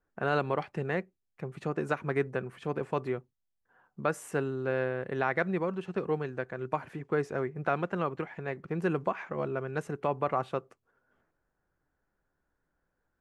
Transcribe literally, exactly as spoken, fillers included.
انا لما رحت هناك كان في شواطئ زحمه جدا وفي شواطئ فاضيه. بس ال- اللي عجبني برضو شاطئ رومل ده، كان البحر فيه كويس قوي. انت عامه لما بتروح هناك بتنزل البحر ولا من الناس اللي بتقعد بره على الشط؟